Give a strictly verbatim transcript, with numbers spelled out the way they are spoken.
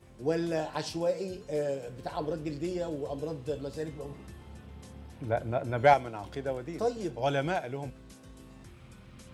ولا عشوائي بتاع امراض جلديه وامراض مسالك بول؟ لا، نبع من عقيده ودين. طيب علماء لهم